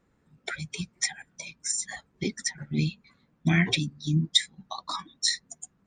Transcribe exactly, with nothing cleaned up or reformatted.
Predictor takes the victory margin into account.